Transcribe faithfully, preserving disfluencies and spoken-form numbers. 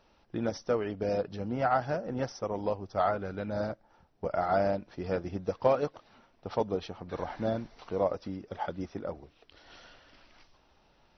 لنستوعب جميعها إن يسر الله تعالى لنا وأعان في هذه الدقائق. تفضل شيخ عبد الرحمن قراءة الحديث الأول.